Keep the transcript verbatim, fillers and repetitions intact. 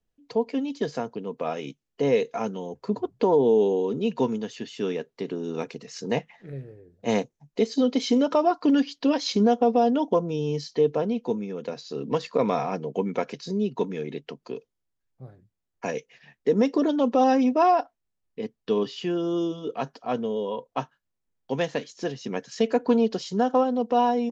東京にじゅうさん区の場合って、あの、区ごとにゴミの収集をやってるわけですね。えええーですので、品川区の人は品川のゴミ捨て場にゴミを出す。もしくは、まあ、あの、ゴミバケツにゴミを入れとく。はい。はい。で、目黒の場合は、えっと、週、あ、あの、あ、ごめんなさい。失礼しました。正確に言うと、品川の場合